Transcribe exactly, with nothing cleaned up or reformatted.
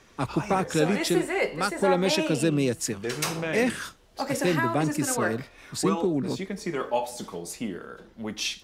הקופה הכללית של מה כל המשק הזה מייצר. איך אתם בבנק ישראל עושים פעולות?